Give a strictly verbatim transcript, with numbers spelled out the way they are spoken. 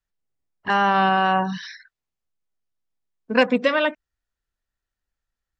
Ah, repíteme la.